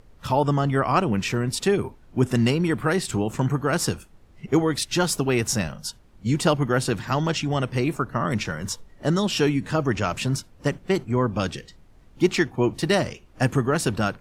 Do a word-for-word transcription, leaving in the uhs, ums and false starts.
Call them on your auto insurance too, with the Name Your Price tool from Progressive. It works just the way it sounds. You tell Progressive how much you want to pay for car insurance, and they'll show you coverage options that fit your budget. Get your quote today at progressive dot